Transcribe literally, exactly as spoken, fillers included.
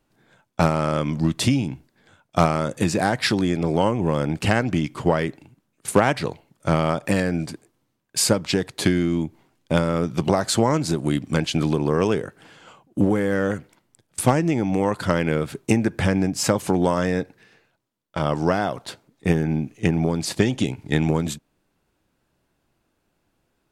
um, routine uh, is actually, in the long run, can be quite fragile uh, and subject to uh, the black swans that we mentioned a little earlier, where finding a more kind of independent, self-reliant uh, route in in one's thinking, in one's